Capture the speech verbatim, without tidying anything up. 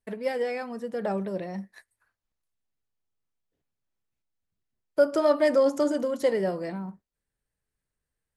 घर भी आ जाएगा, मुझे तो डाउट हो रहा है। तो तुम अपने दोस्तों से दूर चले जाओगे ना।